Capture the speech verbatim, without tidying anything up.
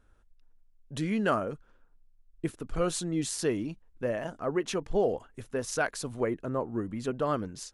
Do you know if the person you see there are rich or poor, if their sacks of wheat are not rubies or diamonds?